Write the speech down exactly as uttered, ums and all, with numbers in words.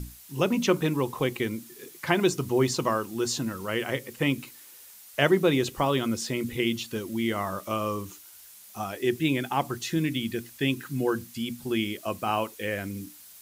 let me jump in real quick and kind of as the voice of our listener, right? I think everybody is probably on the same page that we are of uh, it being an opportunity to think more deeply about and